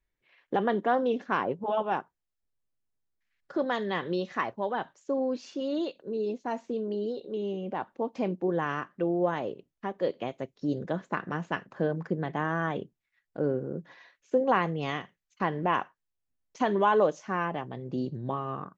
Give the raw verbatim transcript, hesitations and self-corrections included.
แล้วมันก็มีขายพวกแบบ คือมันอ่ะมีขายพวกแบบซูชิมีซาซิมิมีแบบพวกเทมปุระด้วยถ้าเกิดแกจะกินก็สามารถสั่งเพิ่มขึ้นมาได้เออซึ่งร้านเนี้ยฉันแบบฉันว่ารสชาติอะมันดีมาก